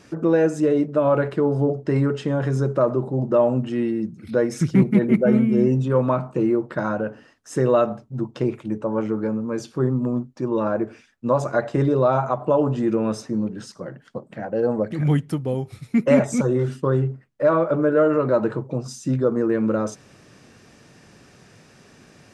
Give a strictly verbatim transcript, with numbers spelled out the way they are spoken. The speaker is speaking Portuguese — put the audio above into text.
Glass, e aí na hora que eu voltei, eu tinha resetado o cooldown de, da skill dele da Engage e eu matei o cara. Sei lá do que que ele tava jogando, mas foi muito hilário. Nossa, aquele lá aplaudiram assim no Discord. Falou, caramba, cara. Muito bom. Essa aí foi é a a melhor jogada que eu consiga me lembrar.